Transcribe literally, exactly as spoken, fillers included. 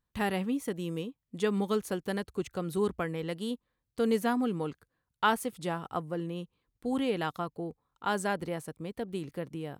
اٹھارہویں صدی میں جب مغل سلطنت کچھ کمزور پڑنے لگی تو نظام الملک آصف جاہ اول نے پورے علاقہ کو آزاد ریاست میں تبدیل کر دیا ۔